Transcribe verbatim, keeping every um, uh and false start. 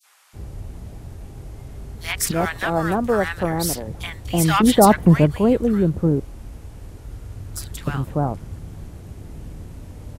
Next are a number of parameters, and these options are greatly improved in twelve.